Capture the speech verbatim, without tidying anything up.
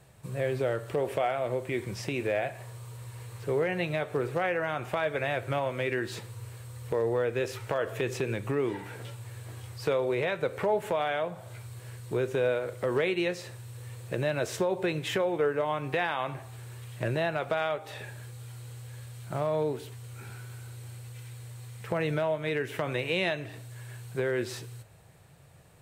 There's our profile. I hope you can see that. So we're ending up with right around five and a half millimeters for where this part fits in the groove. So we have the profile with a, a radius and then a sloping shoulder on down, and then about oh twenty millimeters from the end there's